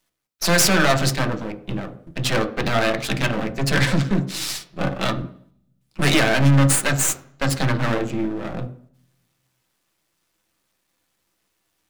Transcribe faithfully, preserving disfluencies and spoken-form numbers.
So it started off as kind of like, you know, a joke, but now I actually kind of like the term. but, um, but yeah, I mean, that's, that's, that's kind of how I view, uh,